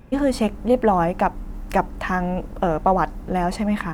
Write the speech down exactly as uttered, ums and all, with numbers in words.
นี่คือเช็คเรียบร้อยกับกับทางประวัติแล้วใช่ไหมคะ